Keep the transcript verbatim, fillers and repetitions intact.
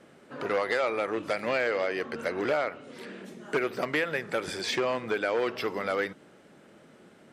Pero va a quedar la ruta nueva y espectacular. Pero también la intersección de la ocho con la veinte.